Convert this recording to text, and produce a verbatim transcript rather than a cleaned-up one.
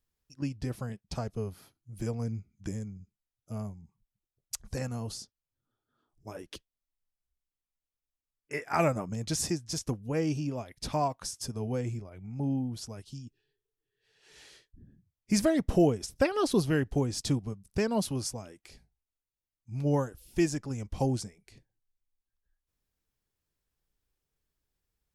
completely different type of villain than um, Thanos. Like, it, I don't know, man. Just his, just the way he like talks, to the way he like moves, like he, he's very poised. Thanos was very poised too, but Thanos was like more physically imposing.